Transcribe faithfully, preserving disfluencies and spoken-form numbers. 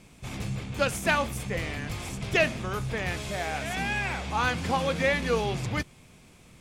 The South Stands Denver Fancast. Yeah! I'm Colin Daniels with